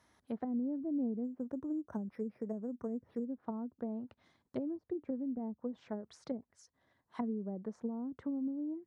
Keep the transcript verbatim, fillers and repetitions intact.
If any of the natives of the Blue Country should ever break through the fog bank, they must be driven back with sharp sticks. Have you read this law, Tor Maria?